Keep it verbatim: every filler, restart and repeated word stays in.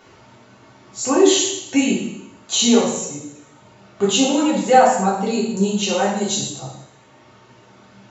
Слышь ты, Челси, почему нельзя смотреть нечеловечество?